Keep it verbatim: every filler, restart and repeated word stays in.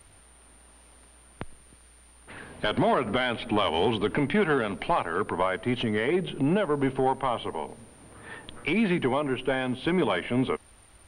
At more advanced levels, the computer and plotter provide teaching aids never before possible. Easy to understand simulations of